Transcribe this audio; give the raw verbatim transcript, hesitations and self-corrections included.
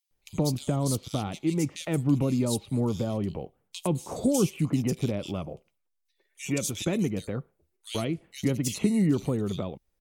bumps down a spot. It makes everybody else more valuable. Of course you can get to that level. You have to spend to get there, right? You have to continue your player development.